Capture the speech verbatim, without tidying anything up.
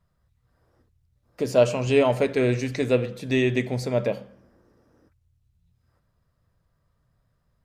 Que ça a changé en fait euh, juste les habitudes des des consommateurs.